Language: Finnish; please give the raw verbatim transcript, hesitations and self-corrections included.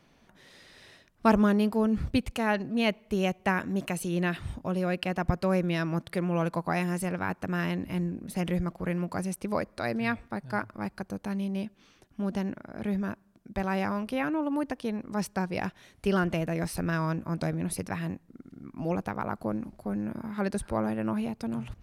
varmaan niin kuin pitkään miettii, että mikä siinä oli oikea tapa toimia, mutta kyllä mulla oli koko ajan ihan selvää, että mä en, en sen ryhmäkurin mukaisesti voi toimia, vaikka, vaikka tota, niin, niin, muuten ryhmäpelaaja onkin. Ja on ollut muitakin vastaavia tilanteita, joissa mä oon, oon toiminut sit vähän muulla tavalla kuin, kuin hallituspuolueiden ohjeet on ollut.